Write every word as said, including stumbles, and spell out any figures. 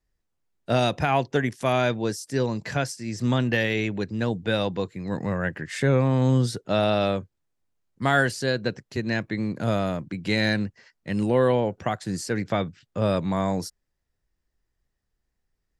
Uh, Powell, thirty-five, was still in custody Monday with no bail, booking record shows. Uh, Myers said that the kidnapping uh, began in Laurel, approximately seventy-five uh, miles